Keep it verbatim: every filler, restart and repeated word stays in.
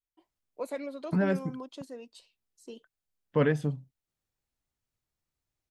O sea, nosotros Una vez, comemos mucho ceviche, sí. por eso.